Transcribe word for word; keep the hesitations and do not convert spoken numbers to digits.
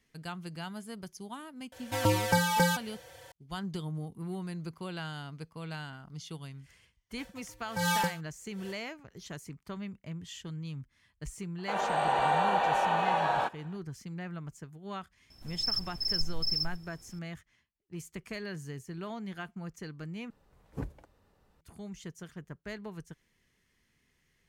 גם וגם הזה בצורה מיטיבה. לא צריכה להיות וונדר וומן בכל, ה, בכל המישורים. טיפ מספר שתיים, לשים לב שהסימפטומים הם שונים. לשים לב שהדברנות, לשים לב לבכיינות, לשים לב למצב רוח. אם יש לך בת כזאת, אם את בעצמך, להסתכל על זה. זה לא נראה כמו אצל בנים. תחום שצריך לטפל בו וצריך...